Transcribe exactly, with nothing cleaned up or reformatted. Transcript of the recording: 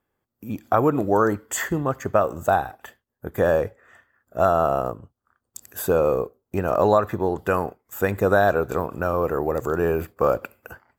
I wouldn't worry too much about that. Okay. Um, so, you know, a lot of people don't think of that or they don't know it or whatever it is, but